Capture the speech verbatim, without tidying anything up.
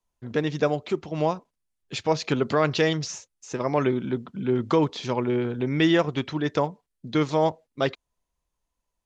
bien évidemment que pour moi, je pense que LeBron James, c'est vraiment le, le, le GOAT, genre le, le meilleur de tous les temps, devant Michael.